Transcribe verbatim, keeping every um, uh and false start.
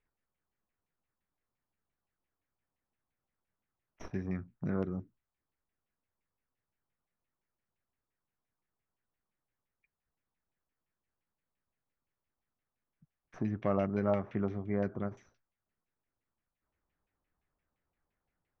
Sí, sí, de verdad. Sí, sí, para hablar de la filosofía detrás.